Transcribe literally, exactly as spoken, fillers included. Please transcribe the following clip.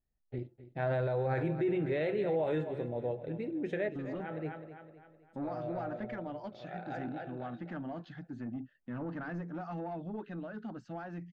يعني لو هجيب بيرنج غالي هو هيظبط الموضوع ده، البيرنج مش غالي فاهم بالظبط. اعمل ايه؟ ف هو هو على فكره ما لقطش حته زي دي، هو على فكره ما لقطش حته زي دي، يعني هو كان عايزك، لا هو هو كان لاقطها، بس هو عايزك